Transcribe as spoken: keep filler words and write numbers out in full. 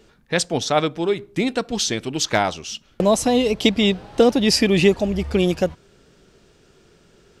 responsável por oitenta por cento dos casos. Nossa equipe, tanto de cirurgia como de clínica,